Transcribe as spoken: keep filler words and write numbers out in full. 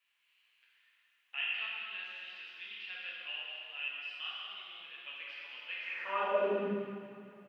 Eintakten lässt sich das Mini-Tablet auf einem Smartphone-Niveau mit etwa sechs Komma sechs